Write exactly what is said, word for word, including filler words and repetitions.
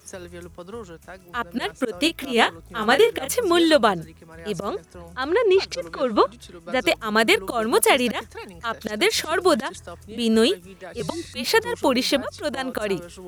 আপনার প্রতিক্রিয়া আমাদের কাছে মূল্যবান এবং আমরা নিশ্চিত করব যাতে আমাদের কর্মচারীরা আপনাদের সর্বদা বিনয়ী এবং পেশাদার পরিষেবা প্রদান করে।